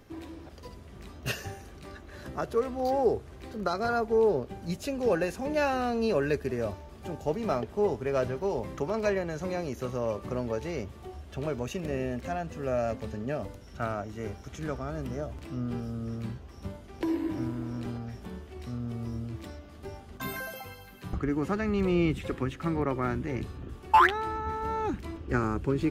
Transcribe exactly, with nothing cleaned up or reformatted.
아 쫄보 좀 나가라고. 이 친구 원래 성향이 원래 그래요. 좀 겁이 많고 그래가지고 도망가려는 성향이 있어서 그런 거지 정말 멋있는 타란툴라거든요. 자 이제 붙이려고 하는데요. 음... 음... 음... 그리고 사장님이 직접 번식한 거라고 하는데 야 번식